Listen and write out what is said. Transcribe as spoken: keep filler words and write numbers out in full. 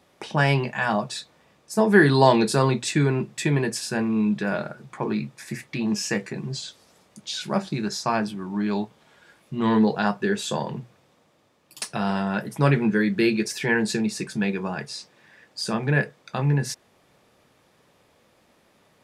playing out. It's not very long. It's only two and two minutes and uh, probably fifteen seconds, which is roughly the size of a real normal out there song. Uh, it's not even very big. It's three hundred seventy-six megabytes. So I'm gonna I'm gonna